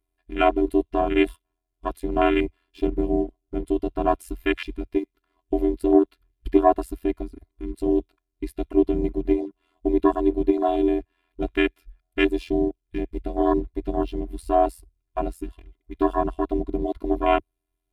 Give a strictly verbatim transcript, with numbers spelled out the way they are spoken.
אלא באמצעות תהליך רציונלי של בירור, באמצעות הטלת ספק שיטתית, ובאמצעות פתירת הספק הזה, באמצעות הסתכלות על ניגודים, ומתוך הניגודים האלה לתת איזשהו פתרון, פתרון שמבוסס על השכל. מתוך ההנחות המוקדמות כמובן,